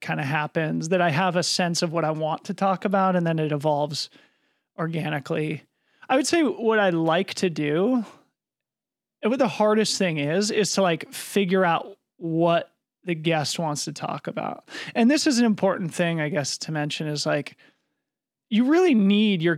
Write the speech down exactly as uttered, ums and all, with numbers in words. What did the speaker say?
kind of happens, that I have a sense of what I want to talk about, and then it evolves organically. I would say what I like to do, and what the hardest thing is, is to like figure out what the guest wants to talk about. And this is an important thing, I guess, to mention, is like, you really need your